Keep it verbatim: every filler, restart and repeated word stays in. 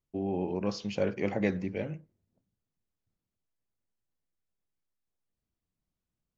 وراس مش عارف ايه والحاجات دي، فاهم؟